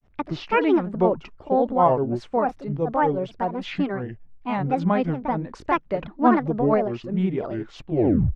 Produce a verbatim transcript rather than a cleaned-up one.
At the starting of the boat, cold water was forced into the boilers by the machinery, and, as might have been expected, one of the boilers immediately exploded.